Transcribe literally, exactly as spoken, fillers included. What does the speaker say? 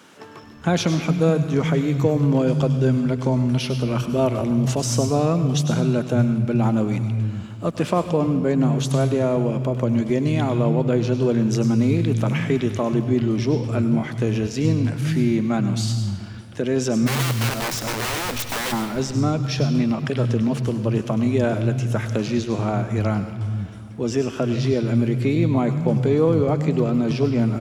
هاشم الحداد يحييكم ويقدم لكم نشرة الأخبار المفصلة مستهلة بالعناوين. اتفاق بين أستراليا وبابوا نيوغيني على وضع جدول زمني لترحيل طالبي اللجوء المحتجزين في مانوس. تريزا ماي مع أزمة بشأن ناقلة النفط البريطانية التي تحتجزها إيران. وزير الخارجية الأمريكي مايك بومبيو يؤكد أن جوليان